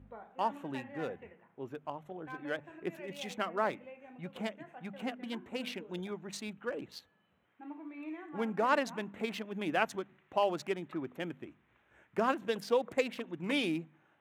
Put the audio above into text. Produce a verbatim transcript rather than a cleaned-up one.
awfully good. Well, is it awful or is it right? It's it's just not right. You can't you can't be impatient when you have received grace. When God has been patient with me, that's what Paul was getting to with Timothy. God has been so patient with me